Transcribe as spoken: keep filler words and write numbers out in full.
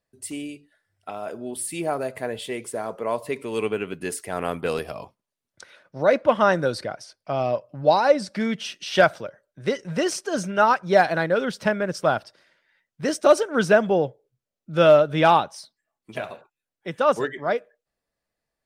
T. Uh, we'll see how that kind of shakes out, but I'll take a little bit of a discount on Billy Ho. Right behind those guys, uh, Wise, Gooch, Scheffler. This, this does not yet, and I know there's ten minutes left. This doesn't resemble the the odds. No, it doesn't. We're, right?